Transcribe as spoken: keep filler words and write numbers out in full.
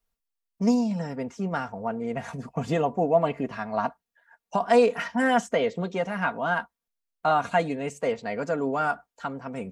นี่เลยเป็นที่มาของวันนี้นะครับทุกคนที่เราพูดว่ามันคือทางลัดเพราะไอ้ห้าสเตจเมื่อกี้ถ้าหากว่าเอ่อใครอยู่ในสเตจไหนก็จะรู้ว่าทำทำเพลง